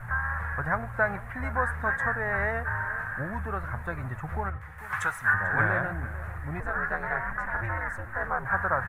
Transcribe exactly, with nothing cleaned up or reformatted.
어제 한국당이 필리버스터 철회에 오후 들어서 갑자기 이제 조건을 붙였습니다. 네. 원래는 문희상 회장이랑 같이 합의를 했을 때만 하더라도